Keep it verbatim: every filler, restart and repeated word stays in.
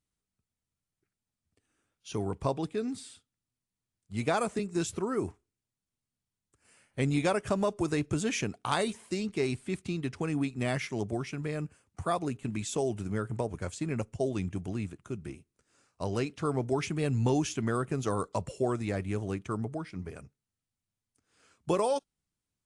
So Republicans, you got to think this through. And you got to come up with a position. I think a fifteen to twenty week national abortion ban probably can be sold to the American public. I've seen enough polling to believe it could be. A late-term abortion ban, most Americans are abhor the idea of a late-term abortion ban. But also